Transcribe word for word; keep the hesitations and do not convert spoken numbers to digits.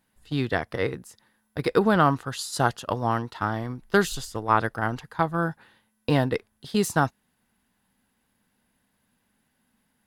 few decades. Like, it went on for such a long time. There's just a lot of ground to cover, and he's not